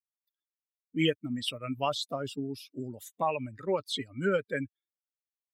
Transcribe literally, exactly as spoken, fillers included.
Vietnamin sodan vastaisuus Olof Palmen Ruotsia myöten